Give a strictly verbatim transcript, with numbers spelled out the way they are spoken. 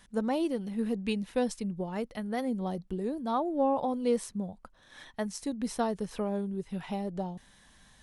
The maiden, who had been first in white and then in light blue, now wore only a smock, and stood beside the throne with her hair down.